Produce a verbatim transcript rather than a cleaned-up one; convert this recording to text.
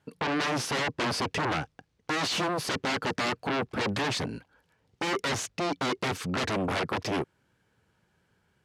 उन्नाइस सय पैँसठीमा एसियन सतर्कता को federation A S T A F गठन भएको थियो।